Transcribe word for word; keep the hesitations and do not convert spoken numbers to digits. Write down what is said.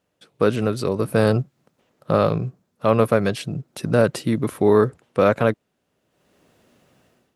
Legend of Zelda fan. Um, I don't know if I mentioned to that to you before, but I kind of